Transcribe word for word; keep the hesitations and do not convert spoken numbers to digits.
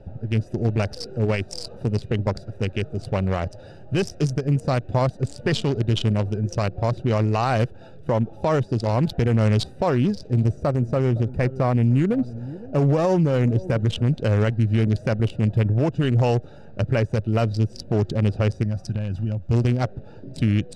against the All Blacks awaits for the Springboks if they get this one right. This is the Inside Pass, a special edition of the Inside Pass. We are live from Foresters Arms, better known as Forries, in the southern suburbs of Cape Town in Newlands, a well-known establishment, a rugby viewing establishment and watering hole, a place that loves its sport and is hosting us today as we are building up to